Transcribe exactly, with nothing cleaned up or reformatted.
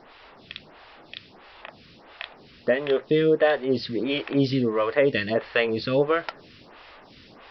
Then you feel that it's e easy to rotate and everything is over.